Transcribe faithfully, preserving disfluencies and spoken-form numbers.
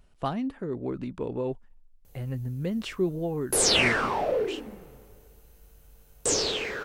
Find her, worthy Bobo, and an immense reward will be yours.